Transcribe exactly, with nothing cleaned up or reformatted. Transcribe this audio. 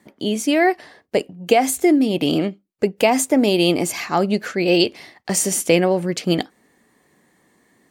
easier, but guesstimating, but guesstimating is how you create a sustainable routine.